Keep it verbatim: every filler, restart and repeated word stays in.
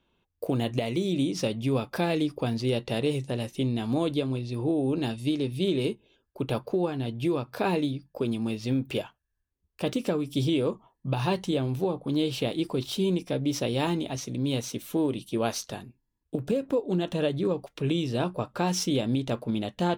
kuna dalili za jua kali kuanzia tarehe thelathini na moja mwezi huu, na vile vile kutakuwa na jua kali kwenye mwezi mpya. Katika wiki hiyo, bahati ya mvua kunyesha iko chini kabisa, yaani asilimia sifuri kiwastani. Upepo unatarajiwa kupuliza kwa kasi ya mita kumi na tatu